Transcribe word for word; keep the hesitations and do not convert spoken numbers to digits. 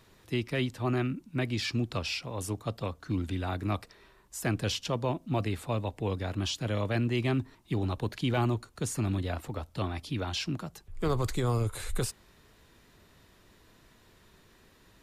értékeit, hanem meg is mutassa azokat a külvilágnak. Szentes Csaba, Madéfalva polgármestere a vendégem. Jó napot kívánok, köszönöm, hogy elfogadta a meghívásunkat. Jó napot kívánok, köszönöm.